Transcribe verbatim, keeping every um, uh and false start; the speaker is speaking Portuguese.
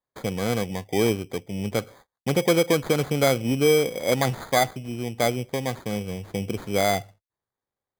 semana, alguma coisa, tô com muita, muita coisa acontecendo assim da vida, é mais fácil de juntar as informações, né? Sem precisar